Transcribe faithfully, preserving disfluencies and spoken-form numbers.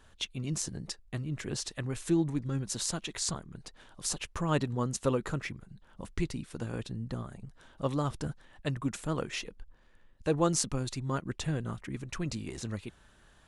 in incident and interest, and were filled with moments of such excitement, of such pride in one's fellow countrymen, of pity for the hurt and dying, of laughter and good fellowship, that one supposed he might return after even twenty years and recognize.